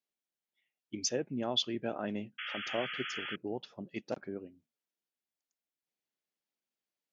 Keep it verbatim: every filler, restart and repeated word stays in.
Im selben Jahr schrieb er eine "Kantate zur Geburt von Etta Göring".